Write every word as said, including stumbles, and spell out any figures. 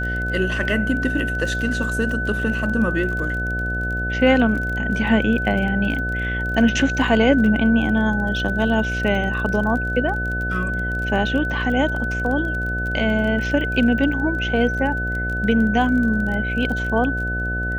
الحاجات دي بتفرق في تشكيل شخصية الطفل لحد ما بيكبر. فعلا دي حقيقة. يعني أنا شفت حالات، بما إني أنا شغالة في حضانات كده، اه فشفت حالات أطفال آه، فرق ما بينهم شاسع، بين دعم في أطفال